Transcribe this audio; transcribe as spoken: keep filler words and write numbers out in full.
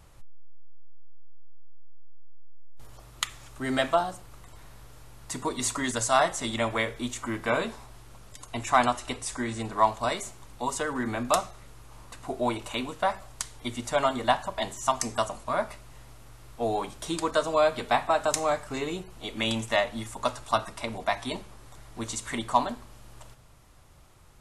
Remember to put your screws aside so you know where each screw goes, and try not to get the screws in the wrong place. Also remember to put all your cables back. If you turn on your laptop and something doesn't work, or your keyboard doesn't work, your backlight doesn't work clearly, it means that you forgot to plug the cable back in, which is pretty common.